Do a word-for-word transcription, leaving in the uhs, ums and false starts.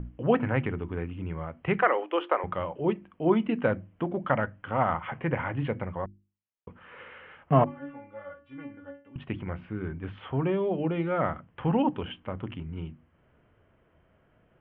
覚えてないけれど具体的には手から落としたのか置い、置いてたどこからか手で弾いちゃったのか、あ、iPhone が地面に向かって落ちてきます。でそれを俺が取ろうとした時に